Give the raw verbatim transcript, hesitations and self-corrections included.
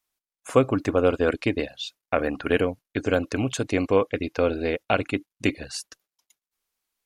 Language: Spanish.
Fue cultivador de orquídeas, aventurero y durante mucho tiempo editor de "Arctic Digest".